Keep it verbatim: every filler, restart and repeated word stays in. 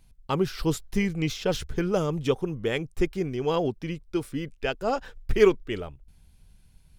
আমি স্বস্তির নিঃশ্বাস ফেললাম যখন ব্যাঙ্ক থেকে নেওয়া অতিরিক্ত ফির টাকা ফেরত পেলাম।